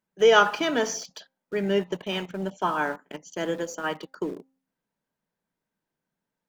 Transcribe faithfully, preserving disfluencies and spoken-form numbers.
The alchemist removed the pan from the fire and set it aside to cool.